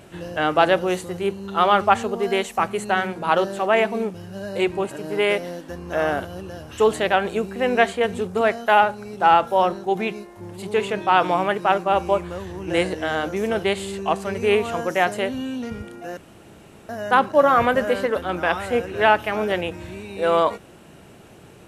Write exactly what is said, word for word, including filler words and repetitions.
বাজার পরিস্থিতি, আমার পার্শ্ববর্তী দেশ পাকিস্তান, ভারত সবাই এখন এই পরিস্থিতিতে চলছে, কারণ ইউক্রেন রাশিয়ার যুদ্ধ একটা, তারপর কোভিড সিচুয়েশন মহামারী পার করার পর বিভিন্ন দেশ অর্থনীতি সংকটে আছে। তারপরও আমাদের দেশের ব্যবসায়িকরা কেমন জানি